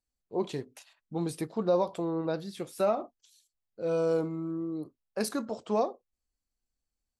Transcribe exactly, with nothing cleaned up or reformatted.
Ok. Bon, mais c'était cool d'avoir ton avis sur ça. Euh, Est-ce que pour toi,